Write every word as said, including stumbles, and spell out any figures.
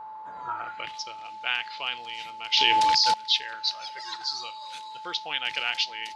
Uh, but uh, I'm back finally, and I'm actually able to sit in a chair, so I figured this is a, the first point I could actually